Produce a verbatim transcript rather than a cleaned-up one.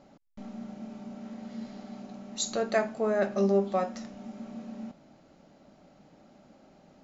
что такое лопат